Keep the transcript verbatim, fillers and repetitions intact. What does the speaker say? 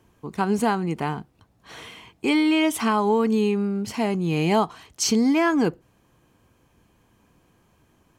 감사합니다. 일일사오 님 사연이에요. 진량읍